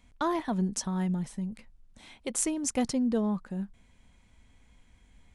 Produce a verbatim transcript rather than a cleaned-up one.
I haven't time, I think. It seems getting darker.